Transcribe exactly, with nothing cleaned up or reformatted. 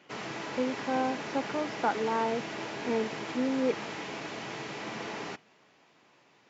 Anchor, Circles dot Life and Tweet